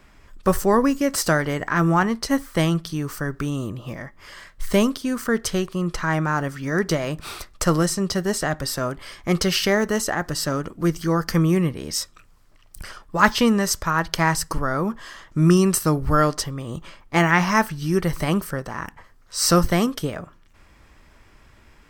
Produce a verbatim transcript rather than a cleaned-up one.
Before we get started, I wanted to thank you for being here. Thank you for taking time out of your day to listen to this episode and to share this episode with your communities. Watching this podcast grow means the world to me, and I have you to thank for that. So thank you.